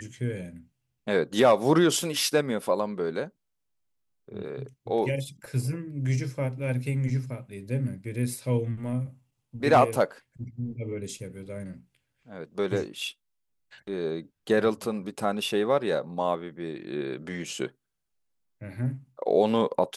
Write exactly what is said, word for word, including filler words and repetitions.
gözüküyor yani. Evet ya, vuruyorsun işlemiyor falan böyle. Hı hı. Ee, o Gerçi kızın gücü farklı, erkeğin gücü farklıydı değil mi? Biri savunma, biri biri atak. hücumda böyle şey yapıyordu aynen. Evet Güç. böyle ş- e, Geralt'ın bir tane şey var ya, mavi bir e, büyüsü. Hı hı. Onu